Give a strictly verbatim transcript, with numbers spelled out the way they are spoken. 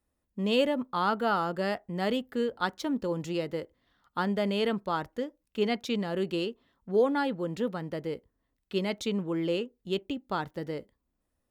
நேரம் ஆக ஆக நரிக்கு அச்சம் தோன்றியது அந்த நேரம் பார்த்து கிணற்றின் அருகே ஓநாய் ஒன்று வந்தது கிணற்றின் உள்ளே எட்டிப் பார்த்தது.